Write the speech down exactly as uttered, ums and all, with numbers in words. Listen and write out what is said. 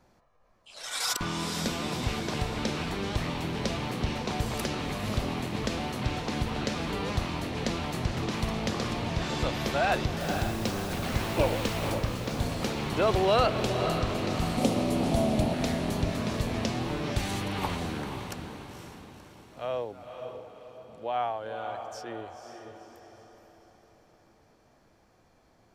Fatty. Double up. Oh, wow, yeah, I can see.